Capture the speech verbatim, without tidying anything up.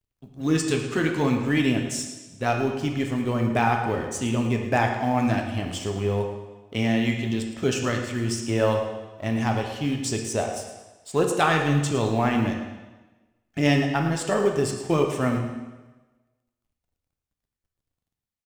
list of critical ingredients that will keep you from going backwards, so you don't get back on that hamster wheel, and you can just push right through scale and have a huge success. So let's dive into alignment. And I'm going to start with this quote from